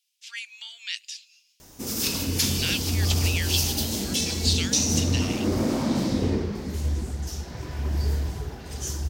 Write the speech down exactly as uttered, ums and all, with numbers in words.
every moment. Not when you're twenty years old, or starting today.